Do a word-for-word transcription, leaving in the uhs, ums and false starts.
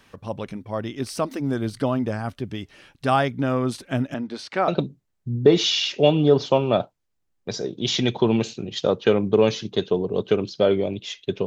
Republican Party is something that is going to have to be diagnosed and, and discussed. beş on yıl sonra mesela işini kurmuşsun, işte atıyorum drone şirketi olur, atıyorum siber güvenlik şirketi olur.